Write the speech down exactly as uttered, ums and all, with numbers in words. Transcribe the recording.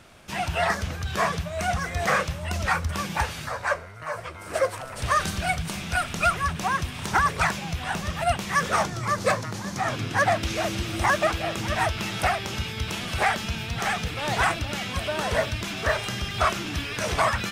Back, back.